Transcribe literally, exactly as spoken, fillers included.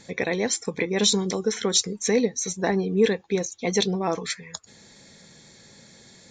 Королевство привержено долгосрочной цели создания мира без ядерного оружия.